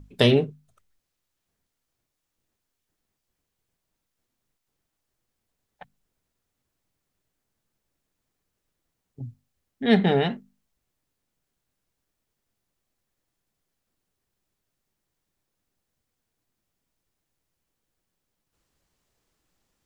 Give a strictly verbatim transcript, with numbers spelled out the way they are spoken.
Tem. Uhum.